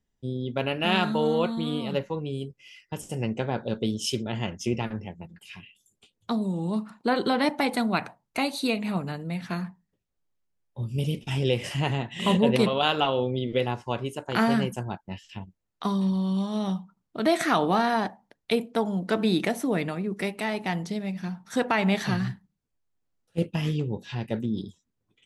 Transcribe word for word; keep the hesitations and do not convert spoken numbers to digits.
มีบานาอ่น่าโบ๊ทามีอะไรพวกนี้เพราะฉะนั้นก็แบบเออไปชิมอาหารชื่อดังแถวนั้นค่ะโอ้โหแล้วเราได้ไปจังหวัดใกล้เคียงแถวนั้นไหมคะโอ้ไม่ได้ไปเลยค่ะ อ๋อ อันนี้ภูเก็ตเพราะว่าเรามีเวลาพอที่จะไปอ่าแค่ในจังหวัดนะคะอ๋อได้ข่าวว่าไอ้ตรงกระบี่ก็สวยเนาะอยู่ใกล้ๆกันใช่ไหมคะเคยไปไหมคะ อ๋อเคยไปอยู่ค่ะกระบี่